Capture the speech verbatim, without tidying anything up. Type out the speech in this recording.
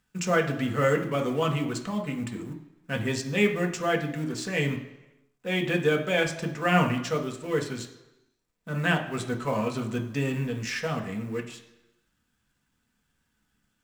tried to be heard by the one he was talking to, and his neighbor tried to do the same, they did their best to drown each other's voices, and that was the cause of the din and shouting which